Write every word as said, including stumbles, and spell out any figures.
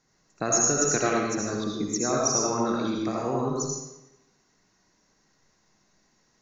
Tasques que realitzen els oficials segona i per raons